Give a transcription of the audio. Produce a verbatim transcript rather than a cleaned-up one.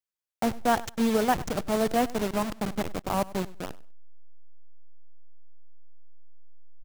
As such, we would like to apologize for the wrong context of our poster.